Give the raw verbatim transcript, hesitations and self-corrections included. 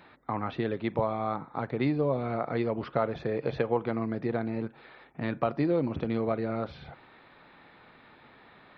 Aún así el equipo ha, ha querido, ha, ha ido a buscar ese, ese gol que nos metiera en el, en el partido. Hemos tenido varias